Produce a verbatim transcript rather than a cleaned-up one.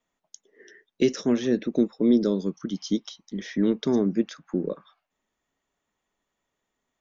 Étranger à tout compromis d'ordre politique, il fut longtemps en butte au pouvoir.